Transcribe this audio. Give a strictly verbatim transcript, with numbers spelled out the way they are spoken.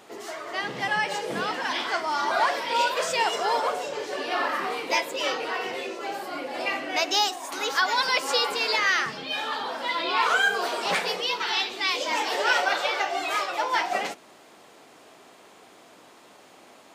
Там, короче, много кого. Вот еще у доски. Надеюсь, слышно. А вон учителя. Если видно, я не знаю, там видно.